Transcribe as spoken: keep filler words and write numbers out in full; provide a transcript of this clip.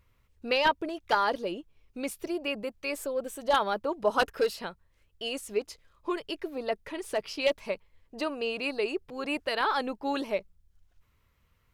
ਮੈਂ ਆਪਣੀ ਕਾਰ ਲਈ ਮਿਸਤਰੀ ਦੇ ਦਿੱਤੇ ਸੋਧ ਸੁਝਾਵਾਂ ਤੋਂ ਬਹੁਤ ਖੁਸ਼ ਹਾਂ। ਇਸ ਵਿੱਚ ਹੁਣ ਇੱਕ ਵਿਲੱਖਣ ਸ਼ਖਸੀਅਤ ਹੈ ਜੋ ਮੇਰੇ ਲਈ ਪੂਰੀ ਤਰ੍ਹਾਂ ਅਨੁਕੂਲ ਹੈ।